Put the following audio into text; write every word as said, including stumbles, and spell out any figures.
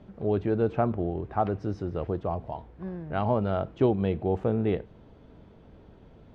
我觉得川普他的支持者会抓狂，嗯，然后呢，就美国分裂，